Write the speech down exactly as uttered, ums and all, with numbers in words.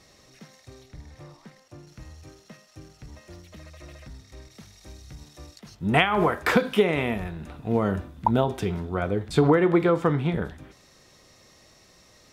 Now we're cooking, or melting rather. So where did we go from here?